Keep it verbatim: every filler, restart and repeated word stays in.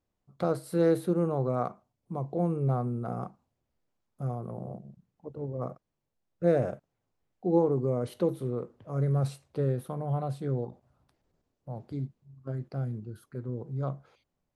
達成するのが、まあ、困難なあのことが、ええ、ゴールが一つありまして、その話をまあ聞いてもらいたいんですけど、いや、